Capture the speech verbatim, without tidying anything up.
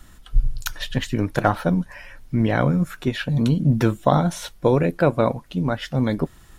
Szczęśliwym trafem miałem w kieszeni dwa spore kawałki maślanego